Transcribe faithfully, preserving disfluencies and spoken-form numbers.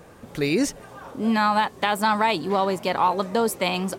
Please? No, that that's not right. You always get all of those things,